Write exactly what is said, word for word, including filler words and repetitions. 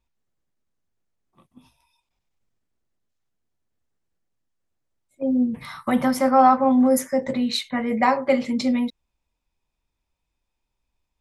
Sim. Ou então você coloca uma música triste pra lidar com aquele sentimento.